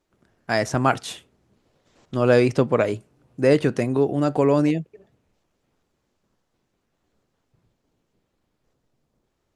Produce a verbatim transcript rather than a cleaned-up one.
A esa March. No la he visto por ahí. De hecho, tengo una colonia.